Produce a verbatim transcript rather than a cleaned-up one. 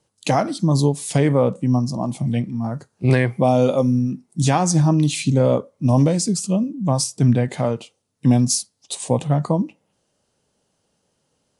gar nicht mal so favored, wie man es am Anfang denken mag. Nee. Weil, ähm, ja, sie haben nicht viele Non-Basics drin, was dem Deck halt immens zu Vorteil kommt.